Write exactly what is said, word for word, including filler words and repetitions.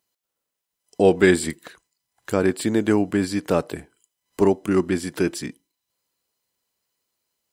Obezic, care ține de obezitate, propriul obezității.